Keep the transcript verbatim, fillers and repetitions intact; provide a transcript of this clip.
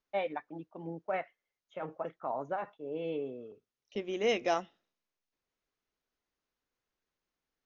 bella, quindi comunque c'è un qualcosa che Che vi lega.